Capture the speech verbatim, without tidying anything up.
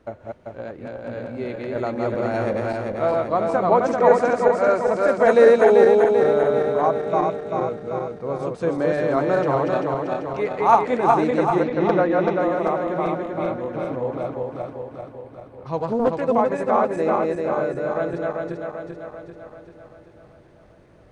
ये एलामिया बनाया है। गांधी साहब बहुत शुक्रिया सर। सबसे पहले आपका तवज्जुह से मैं जानना चाहूँगा कि आपके नज़दीक हुकूमत पाकिस्तान ने